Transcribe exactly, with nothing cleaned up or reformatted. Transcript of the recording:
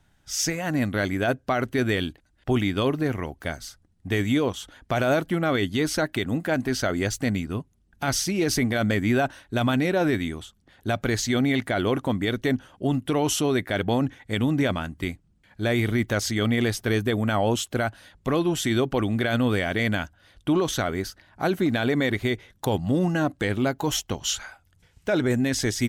sean en realidad parte del pulidor de rocas de Dios para darte una belleza que nunca antes habías tenido? Así es en gran medida la manera de Dios. La presión y el calor convierten un trozo de carbón en un diamante. La irritación y el estrés de una ostra producido por un grano de arena, tú lo sabes, al final emerge como una perla costosa. Tal vez necesites